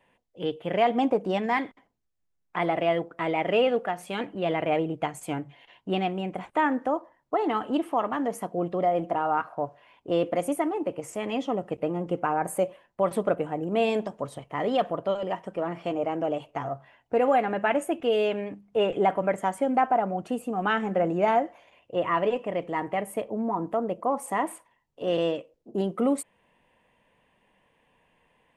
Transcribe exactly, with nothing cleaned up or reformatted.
eh, que realmente tiendan a la, a la reeducación y a la rehabilitación. Y en el mientras tanto, bueno, ir formando esa cultura del trabajo, eh, precisamente que sean ellos los que tengan que pagarse por sus propios alimentos, por su estadía, por todo el gasto que van generando al Estado. Pero bueno, me parece que eh, la conversación da para muchísimo más en realidad. Eh, habría que replantearse un montón de cosas, eh, incluso